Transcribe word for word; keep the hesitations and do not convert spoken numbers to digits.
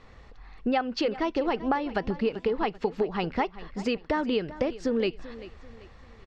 Nhằm triển khai kế hoạch bay và thực hiện kế hoạch phục vụ hành khách dịp cao điểm Tết Dương lịch,